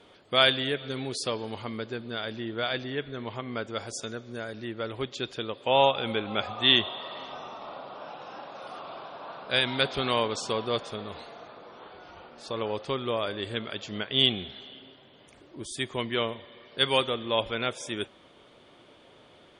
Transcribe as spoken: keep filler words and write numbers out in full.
وعلي بن موسى ومحمد بن علي وعلي بن محمد وحسن بن علي والحجة القائم المهدي أئمتنا وساداتنا صلوات الله عليهم أجمعين. أوصيكم يا عباد الله ونفسي